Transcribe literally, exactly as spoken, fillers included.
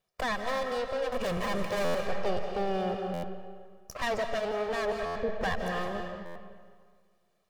ก่อนหน้านี้ก็ยังเห็นทำตัวปกติดีใครจะไปรู้นางคิดแบบนั้น